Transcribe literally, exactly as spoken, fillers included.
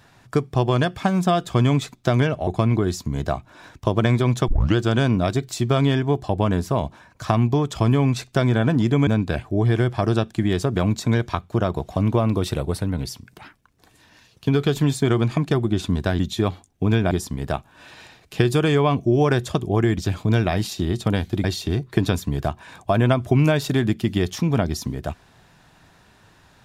급 법원의 판사 전용 식당을 권고했습니다. 법원행정처 관계자는 아직 지방의 일부 법원에서 간부 전용 식당이라는 이름을 쓰는데 오해를 바로잡기 위해서 명칭을 바꾸라고 권고한 것이라고 설명했습니다. 김덕희 아침 뉴스 여러분 함께하고 계십니다. 이지요. 오늘 나겠습니다. 계절의 여왕 오월의 첫 월요일이제 오늘 날씨 전해드리기 날씨 괜찮습니다. 완연한 봄 날씨를 느끼기에 충분하겠습니다.